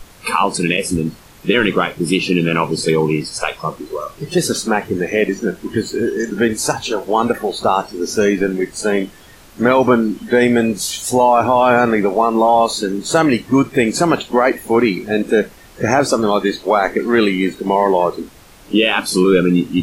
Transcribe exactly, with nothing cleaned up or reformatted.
Carlton and Essendon, they're in a great position, and then obviously all the interstate clubs as well. It's just a smack in the head, isn't it? Because it's been such a wonderful start to the season. We've seen Melbourne Demons fly high, only the one loss, and so many good things, so much great footy, and to, to have something like this whack, it really is demoralising. Yeah, absolutely. I mean, you, you